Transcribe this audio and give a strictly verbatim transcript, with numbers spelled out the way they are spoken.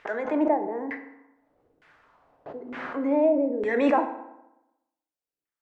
止めてみたんだ。ねえねえの闇が